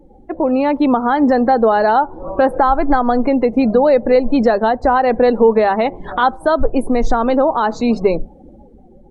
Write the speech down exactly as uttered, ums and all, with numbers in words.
पूर्णिया की महान जनता द्वारा प्रस्तावित नामांकन तिथि दो अप्रैल की जगह चार अप्रैल हो गया है। आप सब इसमें शामिल हो, आशीष दें।